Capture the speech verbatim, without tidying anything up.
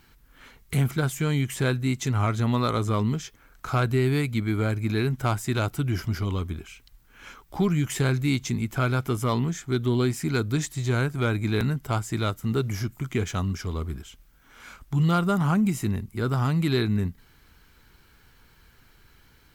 Enflasyon yükseldiği için harcamalar azalmış, K D V gibi vergilerin tahsilatı düşmüş olabilir. Kur yükseldiği için ithalat azalmış ve dolayısıyla dış ticaret vergilerinin tahsilatında düşüklük yaşanmış olabilir. Bunlardan hangisinin ya da hangilerinin